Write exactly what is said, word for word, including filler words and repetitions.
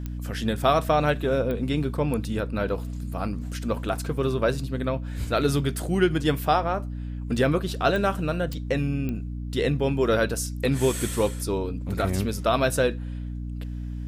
verschiedenen Fahrradfahrern halt äh, entgegengekommen und die hatten halt auch, waren bestimmt auch Glatzköpfe oder so, weiß ich nicht mehr genau, sind alle so getrudelt mit ihrem Fahrrad und die haben wirklich alle nacheinander die N, die N-Bombe oder halt das N-Wort gedroppt, so. Und da okay. dachte ich mir so damals halt,